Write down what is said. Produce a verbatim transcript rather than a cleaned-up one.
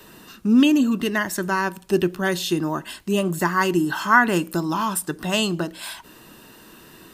Many who did not survive the depression or the anxiety, heartache, the loss, the pain, but